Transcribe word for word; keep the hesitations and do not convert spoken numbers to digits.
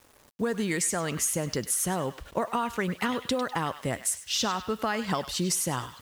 Whether you're selling scented soap or offering outdoor outfits, Shopify helps you sell.